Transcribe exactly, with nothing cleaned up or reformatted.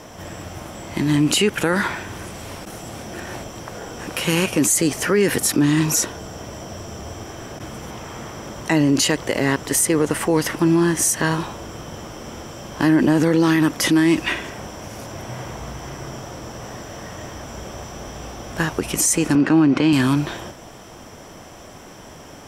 And then Jupiter. Okay, I can see three of its moons. I didn't check the app to see where the fourth one was, so I don't know their lineup tonight. But we can see them going down.